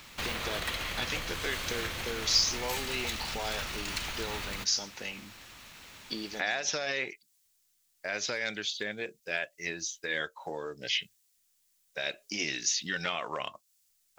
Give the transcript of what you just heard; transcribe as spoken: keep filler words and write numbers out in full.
I think that I think that they're they're they're slowly and quietly building something. Even as I as I understand it, that is their core mission. That is, you're not wrong.